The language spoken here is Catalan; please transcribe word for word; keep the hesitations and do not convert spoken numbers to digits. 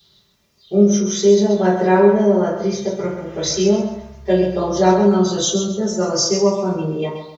Un succés el va traure de la trista preocupació que li causaven els assumptes de la seua família.